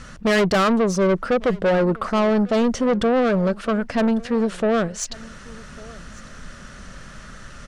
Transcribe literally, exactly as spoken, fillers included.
Mary Domville's little crippled boy would crawl in vain to the door and look for her coming through the forest.